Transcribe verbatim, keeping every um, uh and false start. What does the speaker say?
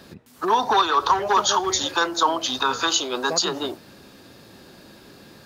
如果有通过初级跟中级的飞行员的鉴定，